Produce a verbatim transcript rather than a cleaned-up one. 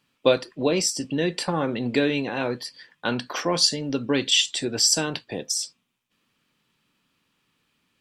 but wasted no time in going out and crossing the bridge to the sand-pits.